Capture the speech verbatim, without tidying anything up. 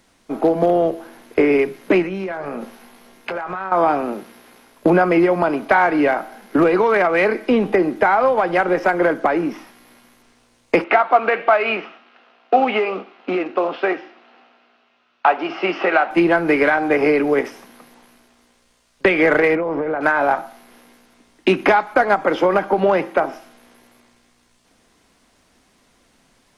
cómo eh, pedían, clamaban una medida humanitaria luego de haber intentado bañar de sangre al país. Escapan del país, huyen y entonces allí sí se la tiran de grandes héroes, de guerreros de la nada, y captan a personas como estas